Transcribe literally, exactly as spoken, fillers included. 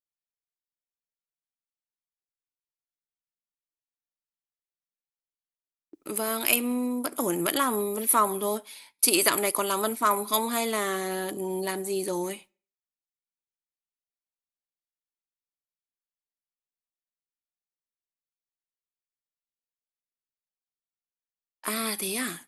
Vâng, em vẫn ổn, vẫn làm văn phòng thôi. Chị dạo này còn làm văn phòng không hay là, ừm, làm gì rồi? À, thế à?